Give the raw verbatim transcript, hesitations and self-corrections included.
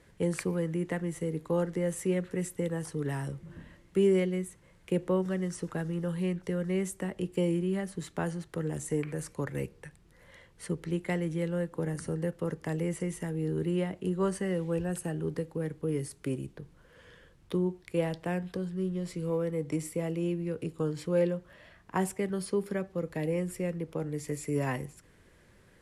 en su bendita misericordia siempre estén a su lado. Pídeles que pongan en su camino gente honesta y que dirija sus pasos por las sendas correctas. Suplícale lleno de corazón de fortaleza y sabiduría y goce de buena salud de cuerpo y espíritu. Tú que a tantos niños y jóvenes diste alivio y consuelo, haz que no sufra por carencias ni por necesidades.